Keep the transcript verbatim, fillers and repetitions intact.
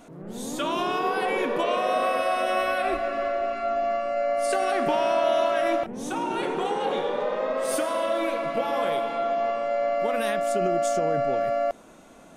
Cyborg! Cyborg! Cyborg! Cyborg! What an absolute soy boy.